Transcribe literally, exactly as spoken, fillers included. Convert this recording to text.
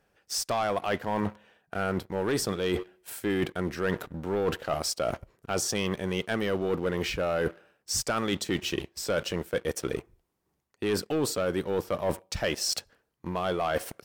style icon, and more recently, food and drink broadcaster, as seen in the Emmy Award-winning show Stanley Tucci, Searching for Italy. He is also the author of Taste, My Life